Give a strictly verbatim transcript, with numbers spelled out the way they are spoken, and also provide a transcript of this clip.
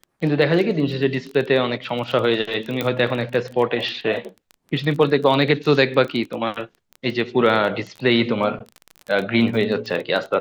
কিন্তু দেখা যায় কি দিন শেষে ডিসপ্লেতে অনেক সমস্যা হয়ে যায়। তুমি হয়তো এখন একটা স্পট এসছে, কিছুদিন পর দেখবা অনেকের তো দেখবা কি তোমার এই যে পুরা ডিসপ্লেই তোমার গ্রিন হয়ে যাচ্ছে আর কি আস্তে